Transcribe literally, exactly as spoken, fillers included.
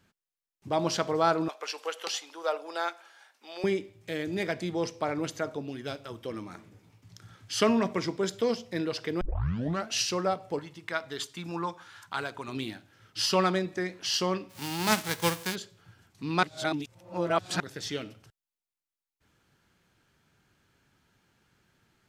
vamos a aprobar unos presupuestos, sin duda alguna, muy eh, negativos para nuestra comunidad autónoma. Son unos presupuestos en los que no hay una sola política de estímulo a la economía. Solamente son más recortes, más recesión.